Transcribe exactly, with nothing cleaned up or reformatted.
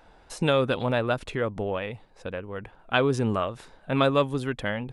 "Know that when I left here a boy," said Edward, "I was in love, and my love was returned.